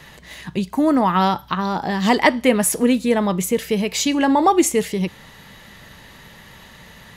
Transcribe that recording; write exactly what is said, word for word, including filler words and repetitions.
يكونوا ع هالقد مسؤولية لما بيصير في هيك شيء ولما ما بيصير في هيك